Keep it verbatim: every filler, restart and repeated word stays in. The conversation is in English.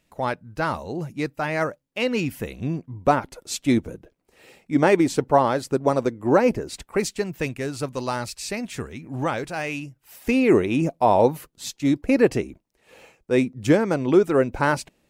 quite dull, yet they are anything but stupid. You may be surprised that one of the greatest Christian thinkers of the last century wrote a theory of stupidity. The German Lutheran pastor